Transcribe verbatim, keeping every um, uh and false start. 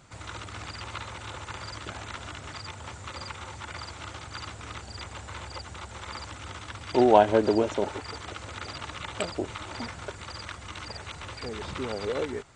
Oh, I heard the whistle. Oh, trying to steal a rug.